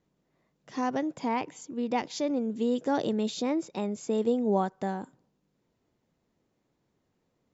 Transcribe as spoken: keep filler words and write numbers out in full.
carbon tax reduction in vehicle emissions and saving water